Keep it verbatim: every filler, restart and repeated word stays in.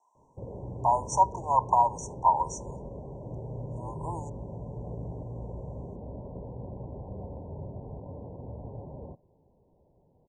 By accepting our privacy policy, you agree